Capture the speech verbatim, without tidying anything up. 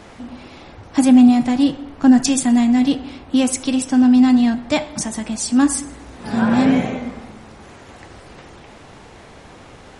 はじめにあたり、この小さな祈り、イエス・キリストの皆によってお捧げします。アーメン。